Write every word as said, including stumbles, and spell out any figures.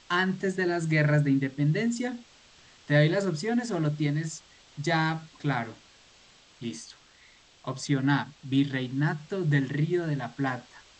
antes de las guerras de independencia. ¿Te doy las opciones o lo tienes ya claro? Listo. Opción A, Virreinato del Río de la Plata.